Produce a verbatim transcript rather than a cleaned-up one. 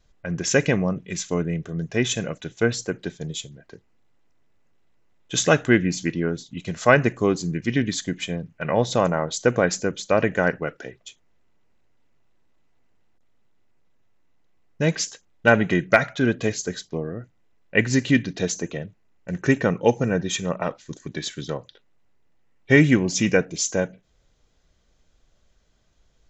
and the second one is for the implementation of the first step definition method. Just like previous videos, you can find the codes in the video description and also on our step-by-step starter guide webpage. Next, navigate back to the Test Explorer, execute the test again, and click on Open Additional Output for this result. Here you will see that the step